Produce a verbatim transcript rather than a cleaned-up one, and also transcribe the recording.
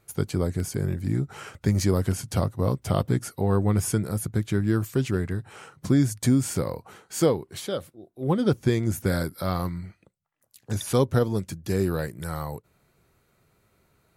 that you'd like us to interview, things you'd like us to talk about, topics, or want to send us a picture of your refrigerator, please do so. So, Chef, one of the things that um, is so prevalent today right now